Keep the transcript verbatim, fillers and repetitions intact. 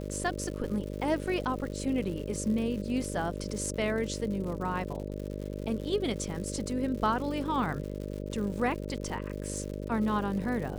Subsequently, every opportunity is made use of to disparage the new arrival, and even attempts to do him bodily harm, direct attacks, are not unheard of.